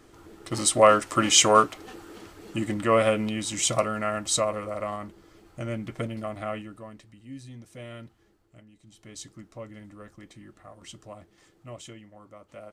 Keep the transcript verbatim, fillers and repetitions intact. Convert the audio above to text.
because this wire is pretty short, you can go ahead and use your soldering iron to solder that on. And then depending on how you're going to be using the fan, um, you can just basically plug it in directly to your power supply. And I'll show you more about that